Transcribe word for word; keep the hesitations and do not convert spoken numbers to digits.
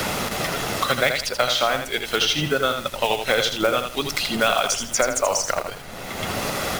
Connect erscheint in verschiedenen europäischen Ländern und China als Lizenzausgabe.